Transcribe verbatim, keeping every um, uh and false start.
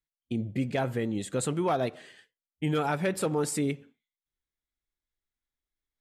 in bigger venues? Because some people are like, you know, I've heard someone say,